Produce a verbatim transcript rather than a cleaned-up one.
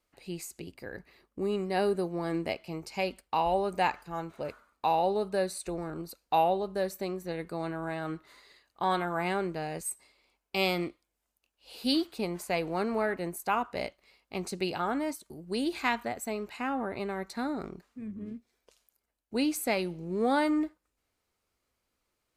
peace speaker. We know the one that can take all of that conflict, all of those storms, all of those things that are going around on around us, and he can say one word and stop it. And to be honest, we have that same power in our tongue. Mm-hmm. We say one